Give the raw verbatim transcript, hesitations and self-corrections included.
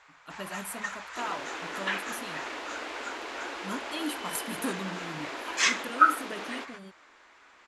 apesar de ser uma capital. Então, tipo assim, não tem espaço para todo mundo. O trânsito daqui com